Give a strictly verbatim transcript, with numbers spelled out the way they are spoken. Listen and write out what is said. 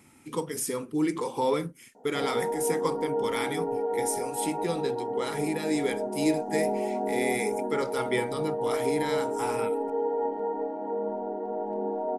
que sea un público joven, pero a la vez que sea contemporáneo, que sea un sitio donde tú puedas ir a divertirte, eh, pero también donde puedas ir a, a